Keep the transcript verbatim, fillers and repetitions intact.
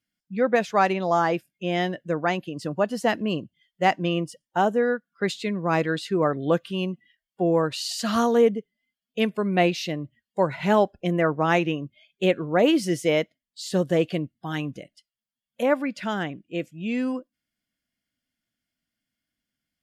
your best writing life in the rankings. And what does that mean? That means other Christian writers who are looking for solid information for help in their writing. It raises it so they can find it. Every time, if you